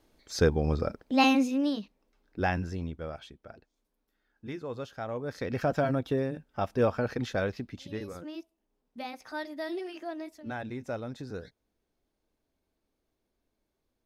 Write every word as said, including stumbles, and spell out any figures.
سومو زد. لنزینی. لنزینی ببخشید بله. لیز اوضاعش خرابه، خیلی خطرناکه. هفته آخر خیلی شرایطی پیچیده‌ای بود. لیز بد کاری داره نمی‌کنه. نه لیز الان چیزه.